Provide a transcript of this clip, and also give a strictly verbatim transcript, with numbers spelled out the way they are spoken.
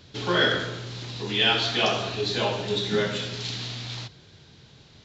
Prayer, where we ask God for His help and His direction.